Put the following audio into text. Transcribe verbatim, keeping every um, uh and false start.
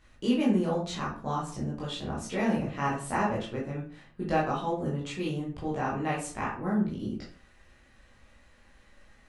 Even the old chap lost in the bush in Australia had a savage with him who dug a hole in a tree and pulled out a nice fat worm to eat.